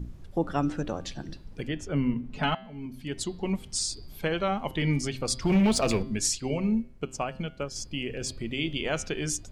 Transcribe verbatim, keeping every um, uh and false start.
Programm für Deutschland. Da geht es im Kern um vier Zukunftsfelder, auf denen sich was tun muss. Also Missionen bezeichnet das die S P D. Die erste ist,